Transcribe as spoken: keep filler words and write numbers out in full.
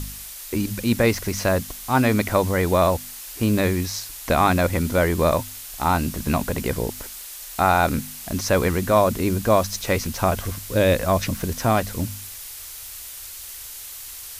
he, he basically said, I know Mikel very well. He knows that I know him very well, and they're not going to give up. Um, and so in regard, in regards to chasing title, uh, Arsenal for the title,